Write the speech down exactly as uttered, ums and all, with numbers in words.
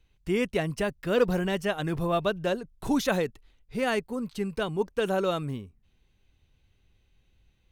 ते त्यांच्या कर भरण्याच्या अनुभवाबद्दल खुश आहेत हे ऐकून चिंतामुक्त झालो आम्ही.